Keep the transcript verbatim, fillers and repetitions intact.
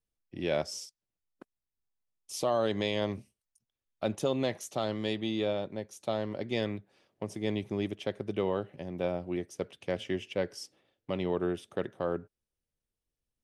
Yes. Sorry, man. Until next time, maybe uh next time again, once again you can leave a check at the door and uh we accept cashier's checks, money orders, credit card.